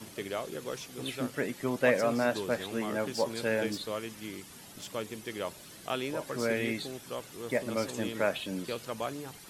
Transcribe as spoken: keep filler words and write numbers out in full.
integral e agora chegamos a pretty cool data on there, especially, you know, what terms, de escola de tempo integral. Além da parceria com o próprio Fundação Lema, que é o trabalho em apoio